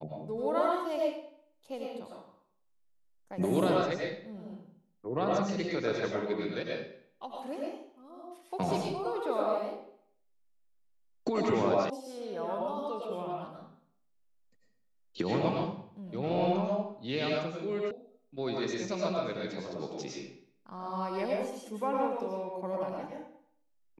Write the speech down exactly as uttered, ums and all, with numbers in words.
노란색 캐릭터가 있어. 노란색? 응. 노란색 캐릭터 내가 잘 모르겠는데? 아, 그래? 아, 혹시 어. 꿀 좋아해? 꿀 좋아하지? 혹시 연어도 좋아하나? 연어? 응. 연어? 얘 아무튼 꿀, 뭐 이제 생선 같은 거 이런 거 잡아서 먹지. 아, 얘 혹시 두 발로도 걸어 다녀?